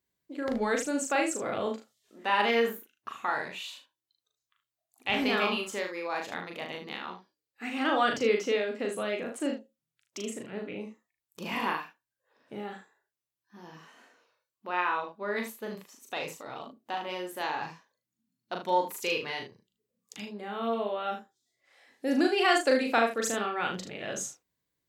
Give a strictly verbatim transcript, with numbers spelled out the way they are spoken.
You're worse than Spice World. That is harsh. I, I think know. I need to rewatch Armageddon now. I kind of want to, too, because, like, that's a decent movie. Yeah. Yeah. Wow. Worse than Spice World. That is uh, a bold statement. I know. This movie has thirty-five percent on Rotten Tomatoes.